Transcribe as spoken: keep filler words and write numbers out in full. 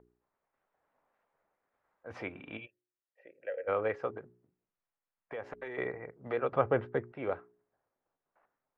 Sí, sí, la verdad de eso te, te hace ver otra perspectiva.